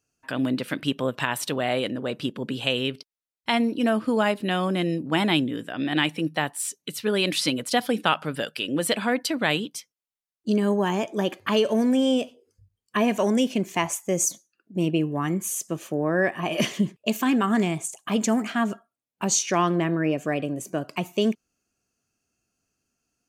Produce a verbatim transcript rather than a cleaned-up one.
on when different people have passed away and the way people behaved and, you know, who I've known and when I knew them. And I think that's, it's really interesting. It's definitely thought-provoking. Was it hard to write? You know what? Like I only, I have only confessed this maybe once before. I, if I'm honest, I don't have a strong memory of writing this book. I think